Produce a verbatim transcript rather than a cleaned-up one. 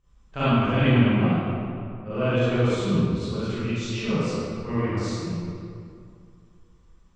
Там Kareem Map allowed her students was to reach Chiosa, growing asleep.